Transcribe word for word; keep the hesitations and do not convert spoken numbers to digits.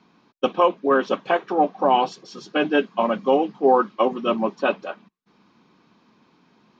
The Pope wears a pectoral cross suspended on a gold cord over the mozzetta.